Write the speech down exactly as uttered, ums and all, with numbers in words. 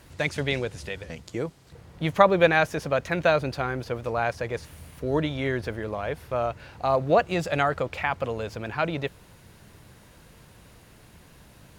Thanks for being with us, David. Thank you. You've probably been asked this about ten thousand times over the last, I guess, forty years of your life. Uh, uh, what is anarcho-capitalism, and how do you